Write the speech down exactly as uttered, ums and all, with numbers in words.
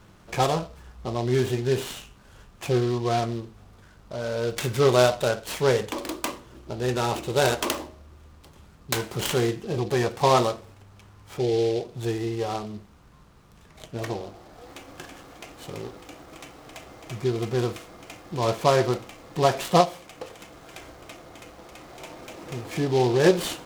cutter, and I'm using this to um, uh, to drill out that thread, and then after that we'll proceed. It'll be a pilot for the, um, the other one. So I'll give it a bit of my favourite black stuff, and a few more reds.